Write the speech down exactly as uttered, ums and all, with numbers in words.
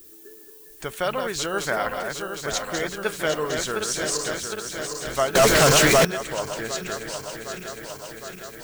The Federal Reserve Act, which created the Federal Reserve System, divided our country into twelve districts.